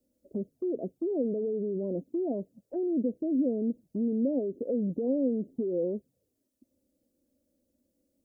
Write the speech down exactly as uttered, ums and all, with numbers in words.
pursuit of feeling the way we want to feel, any decision we make is going to